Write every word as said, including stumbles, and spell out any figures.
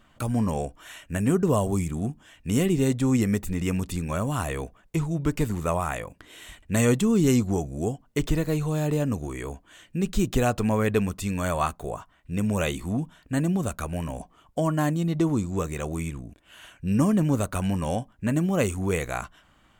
kamuno na nĩ ũndũ wa wũiru nĩerire njũĩ ĩmĩtinĩrie mũting'oe wayo ĩhumbĩke thutha wayo. Nayo njũĩ yaigua ũguo ĩkĩrega ihoya rĩa nũgũ ĩyo. Nĩkĩ kĩratũma wende mũting'oe wakwa? Nĩ mũraihu na nĩ mũthaka mũno, ona niĩ nĩ ndĩwũiguagĩra wũiru. No nĩ mũthaka mũno na nĩ mũraihu wega.